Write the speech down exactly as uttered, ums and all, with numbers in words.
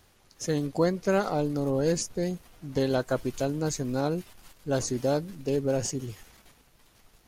Se encuentra al noroeste de la capital nacional, la ciudad de Brasilia.